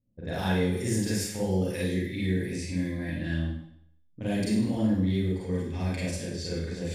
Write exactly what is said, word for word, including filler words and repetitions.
The audio isn't as full as your ear is hearing right now. But I didn't want to re-record the podcast episode because I